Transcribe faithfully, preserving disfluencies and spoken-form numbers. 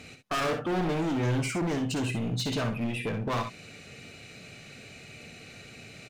而多名议员书面质询气象局悬挂。